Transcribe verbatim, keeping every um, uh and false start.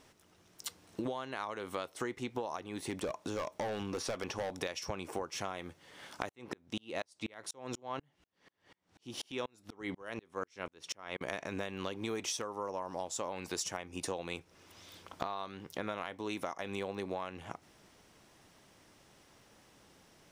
one out of uh, three people on YouTube to, to own the seven twelve dash twenty-four Chime. I think that the S D X owns one. He, he owns the rebranded version of this Chime, and, and then like New Age Server Alarm also owns this Chime, he told me. Um, and then I believe I'm the only one